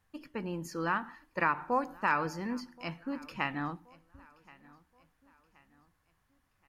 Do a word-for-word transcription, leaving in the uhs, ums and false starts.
Peak Peninsula tra Port Townsend e Hood Canal.